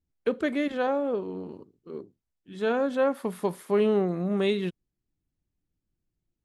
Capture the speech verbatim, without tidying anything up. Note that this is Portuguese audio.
Eu peguei já. eu- eu- Já, já. fo- fo- Foi um, um mês